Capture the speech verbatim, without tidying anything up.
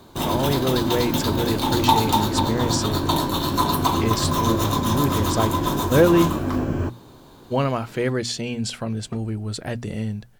The only really way to really appreciate and experience it is through the movie. It's like literally one of my favorite scenes from this movie was at the end